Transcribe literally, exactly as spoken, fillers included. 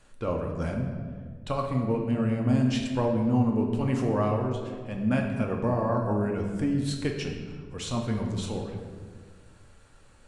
Daughter then, talking about marrying a man she's probably known about twenty-four hours and met at a bar or in a thief's kitchen or something of the sort.